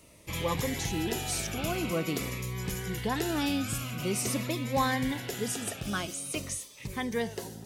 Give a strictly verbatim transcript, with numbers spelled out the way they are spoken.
Welcome to Storyworthy. You guys, this is a big one. This is my six hundredth